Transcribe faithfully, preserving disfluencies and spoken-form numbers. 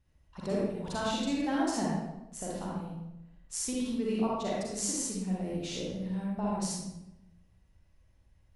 "I don't know what I should do without her," said Fanny, speaking with the object of assisting her ladyship in her embarrassment.